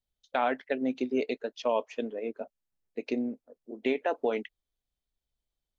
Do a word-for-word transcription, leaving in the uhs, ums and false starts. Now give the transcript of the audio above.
Start करने के लिए एक अच्छा ऑप्शन रहेगा। लेकिन डेटा पॉइंट